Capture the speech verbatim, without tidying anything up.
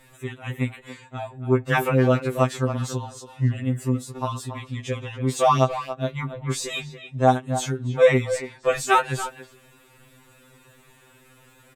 fit, I think, uh, would definitely like to flex her muscles and influence the policy-making agenda. And we saw, uh, you, you're seeing that in certain ways, but it's not as